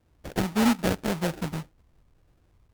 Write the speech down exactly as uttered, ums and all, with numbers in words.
Один дата выхода.